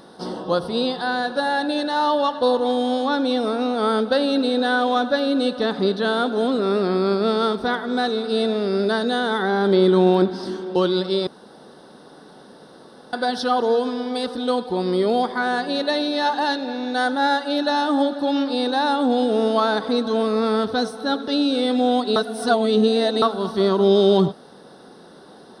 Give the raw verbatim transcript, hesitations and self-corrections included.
وفي آذاننا وقر ومن بيننا وبينك حجاب فاعمل إننا عاملون قل إن بشر مثلكم يوحى إلي أنما إلهكم إله واحد فاستقيموا إلى السوي هي ليغفروه